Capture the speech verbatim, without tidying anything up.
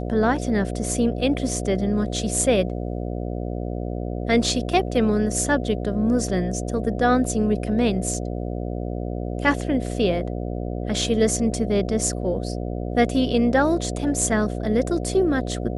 polite enough to seem interested in what she said, and she kept him on the subject of muslins till the dancing recommenced. Catherine feared, as she listened to their discourse, that he indulged himself a little too much with